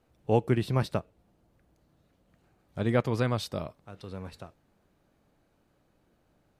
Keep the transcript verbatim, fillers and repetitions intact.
お送りしました。ありがとうございました。ありがとうございました。